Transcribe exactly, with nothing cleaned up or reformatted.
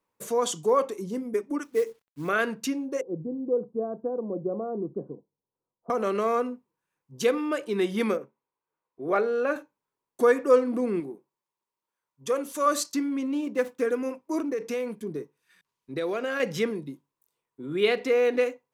Fos goto e yimɓe ɓurɓe mantinde e bindol tiyatar mo jamanu keso. Hono noon jemma ina yima walla koyɗol ndungu. John Fos timmini deftere mum ɓurde tengtude nde wona jimɗi wiyetende